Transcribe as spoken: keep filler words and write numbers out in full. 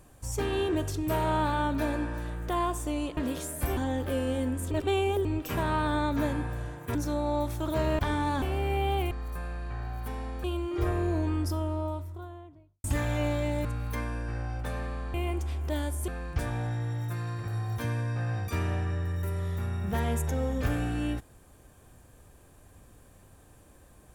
Sie mit Namen, dass sie nicht all ins Leben kamen, so früh an, die nun so fröhlich sind, dass sie, weißt du,